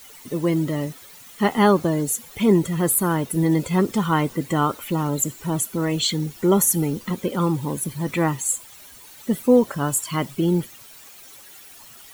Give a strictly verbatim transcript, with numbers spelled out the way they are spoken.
at the window, her elbows pinned to her sides in an attempt to hide the dark flowers of perspiration blossoming at the armholes of her dress. The forecast had been